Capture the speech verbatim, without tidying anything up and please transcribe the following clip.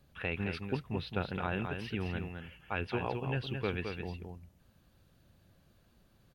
Prägendes Grundmuster in allen Beziehungen, also auch in der Supervision.